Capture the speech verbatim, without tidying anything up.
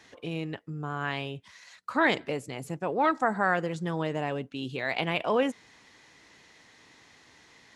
in my current business. If it weren't for her, there's no way that I would be here. And I always